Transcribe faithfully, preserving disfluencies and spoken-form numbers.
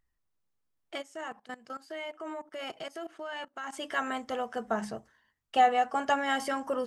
Exacto, entonces como que eso fue básicamente lo que pasó, que había contaminación